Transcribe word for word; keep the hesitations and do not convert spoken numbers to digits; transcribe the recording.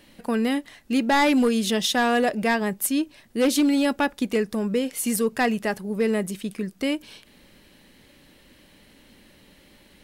Konnen li bay Moïse Jean-Charles garanti régime li yon pas quitter le tomber si Zoka li ta trouvé dans difficulté.